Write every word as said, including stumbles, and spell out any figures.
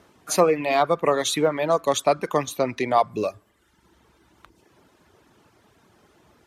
S'alineava progressivament al costat de Constantinoble.